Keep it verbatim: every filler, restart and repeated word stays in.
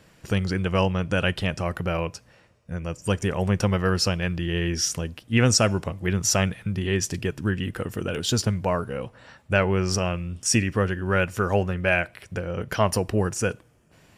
things in development that I can't talk about. And that's like the only time I've ever signed N D As. Like even Cyberpunk, we didn't sign N D As to get the review code for that. It was just embargo. That was on C D Projekt Red for holding back the console ports that